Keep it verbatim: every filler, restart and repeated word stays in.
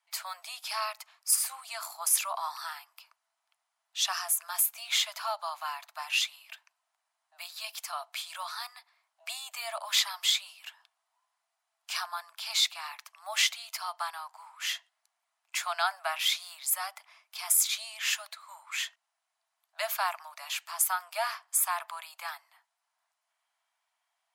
تندی کرد سوی خسرو آهنگ. شه از مستی شتاب آورد بر شیر، به یک تا پیراهن بی درع و شمشیر. کمان کش کرد مشتی تا بناگوش، چنان بر شیر زد که از شیر شد هوش. بفرمودش پس آنگه سر بریدن،